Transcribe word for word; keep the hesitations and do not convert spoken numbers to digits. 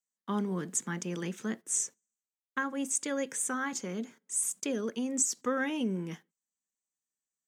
Onwards, my dear leaflets. Are we still excited? Still in spring?